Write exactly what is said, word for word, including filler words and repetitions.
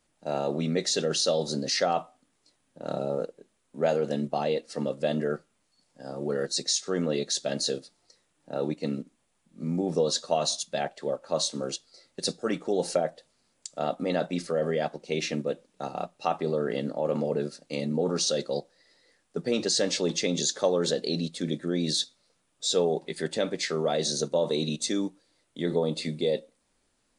Uh, we mix it ourselves in the shop uh, rather than buy it from a vendor uh, where it's extremely expensive. Uh, we can move those costs back to our customers. It's a pretty cool effect. Uh, may not be for every application, but uh, popular in automotive and motorcycle. The paint essentially changes colors at eighty-two degrees. So if your temperature rises above eighty-two, you're going to get